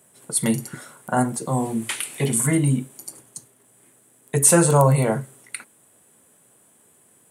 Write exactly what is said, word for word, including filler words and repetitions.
That's me. And um, it really, it says it all here.